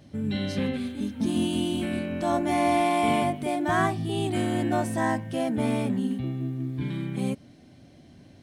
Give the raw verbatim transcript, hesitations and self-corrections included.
息止めて真昼の裂け目に